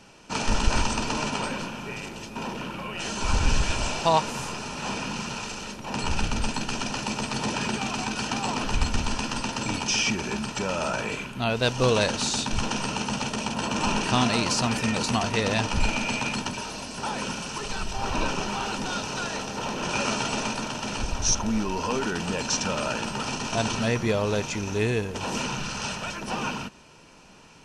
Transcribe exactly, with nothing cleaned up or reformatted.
Puff. Eat shit and die. No, they're bullets. Can't eat something that's not here. Squeal harder next time. And maybe I'll let you live.